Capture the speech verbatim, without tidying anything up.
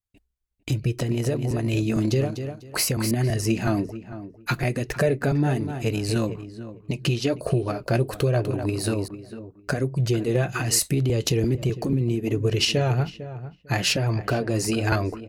Empeta neeza kuguma neeyongyera kuhisa munana z'eihangwe. Akayaga tikari k'amaani erizooba, nikaija kuhuha karikutwara burwiizooba, karikugyendera aha speed ya kilometer ikumi n'ibiri buri shaaha aha shaaha mukaaga z'eihangwe.